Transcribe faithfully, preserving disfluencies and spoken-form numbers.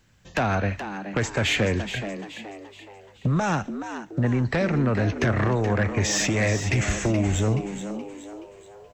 questa scelta. Ma nell'interno del terrore che si è diffuso,